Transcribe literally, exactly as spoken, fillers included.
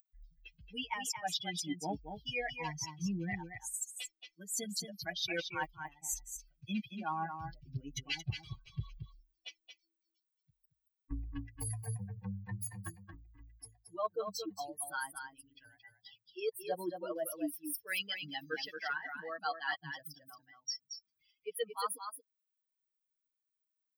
We ask questions you won't hear asked anywhere else. Listen to the Fresh Air Podcast from N P R W H Y Y. Welcome to All Sides of Nature. It's W W F U Spring Membership Drive. More about that in just a moment. It's impossible